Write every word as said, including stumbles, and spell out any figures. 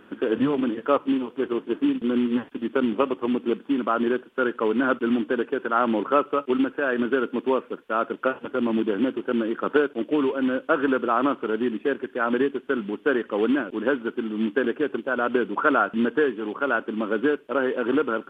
اليوم من إيقاف مئة وثلاثة وثلاثين من يتم ضبطهم متلبسين بعمليات السرقة والنهب للممتلكات العامة والخاصة، والمساعي ما زالت متواصلة. في الساعات القادمة تم مداهمات وتم إيقافات، ونقولوا أن أغلب العناصر هذه اللي شاركت في عمليات السلب والسرقة والنهب والهزة الممتلكات نتاع العباد وخلعت المتاجر وخلعت المغازات راهي أغلبها